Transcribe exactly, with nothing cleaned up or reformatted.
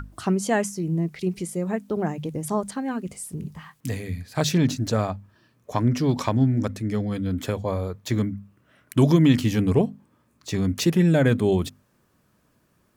감시할 수 있는 그린피스의 활동을 알게 돼서 참여하게 됐습니다. 네, 사실 진짜 광주 가뭄 같은 경우에는 제가 지금 녹음일 기준으로 지금 칠 일 날에도